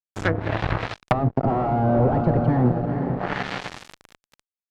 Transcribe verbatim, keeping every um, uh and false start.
Uh, I took a turn.